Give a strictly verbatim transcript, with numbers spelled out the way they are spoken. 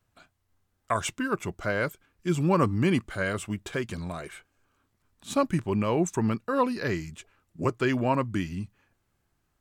Our spiritual path is one of many paths we take in life. Some people know from an early age what they want to be